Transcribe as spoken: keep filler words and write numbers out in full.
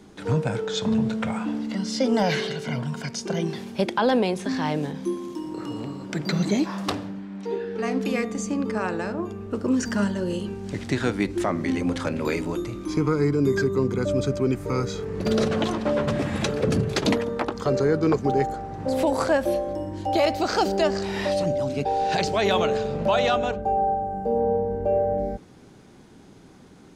Doen haar werk sonder om te kla. Jy kan sien, uh, julle verhouding vat streng. Het alle mense geheime. Hoe bedoel jy? Blij vir jou te sien, Carlo. Hoekom is Carlo hier? Ek die gewet familie moet genooi word. Sê vir Aiden, ek sê congrats met sy twenty-first. Gaan sy dit doen of moet ek? Dis vol gif. Jy het vergiftig. Sanel, jy... Ek's baie jammer. Baie jammer.